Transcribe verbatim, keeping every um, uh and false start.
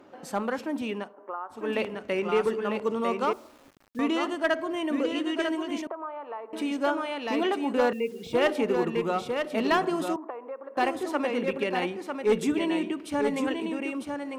സംപ്രേഷണം ചെയ്യുന്ന ക്ലാസുകളുടെ ടൈം ടേബിൾ നമുക്കൊന്ന് നോക്കാം. വീഡിയോയ്ക്ക് കിടക്കുന്നതിന് മുമ്പ് ഈ വീഡിയോ നിങ്ങൾക്ക് ഇഷ്ടമായ ലൈക്ക് ചെയ്യുക, നിങ്ങളുടെ കൂട്ടുകാരിലേക്ക് ഷെയർ ചെയ്ത് കൊടുക്കുക. എല്ലാ ദിവസവും ടൈം ടേബിൾ കറക്റ്റ് സമയത്ത് ലഭിക്കാനായി എഡ്യൂവിൻ യൂട്യൂബ് ചാനൽ നിങ്ങൾ ഇതുവരെയും ചാനൽ